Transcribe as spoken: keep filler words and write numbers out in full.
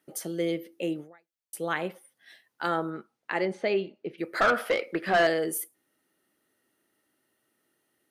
to live a righteous life. Um, I didn't say if you're perfect, because